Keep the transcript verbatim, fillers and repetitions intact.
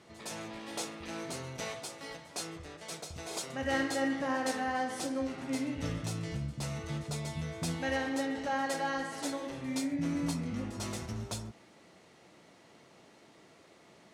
Madame n'aime pas la basse non plus. Madame n'aime pas la basse non plus.